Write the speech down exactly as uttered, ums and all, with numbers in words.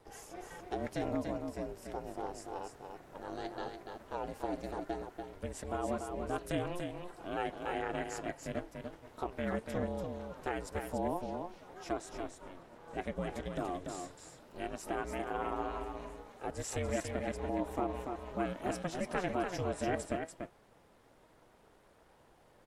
Everything was one thing from fast, and I like that, how the fighting happened. Benzema was nothing like I had expected, compared to times before. Trust me, like I go into the dogs. You understand me? Uh, I just say we expect more from, well, especially Carnival shows, you expect.